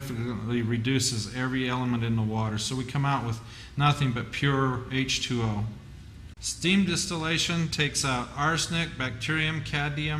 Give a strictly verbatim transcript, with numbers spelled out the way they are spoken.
significantly reduces every element in the water. So we come out with nothing but pure H two O. Steam distillation takes out arsenic, bacterium, cadmium,